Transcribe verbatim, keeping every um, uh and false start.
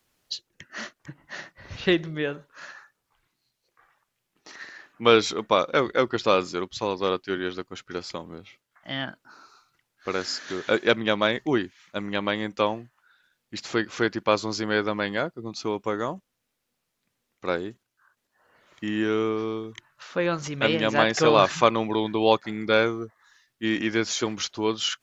Cheio de medo. Mas, opá, é, o- é o que eu estava a dizer. O pessoal adora teorias da conspiração mesmo. É. Parece que. A, a minha mãe. Ui, a minha mãe então. Isto foi, foi tipo às onze e meia da manhã que aconteceu o apagão. Para aí. E uh, Foi onze e a meia, minha mãe, exato, que sei eu... lá, fã número um do Walking Dead e, e desses filmes todos,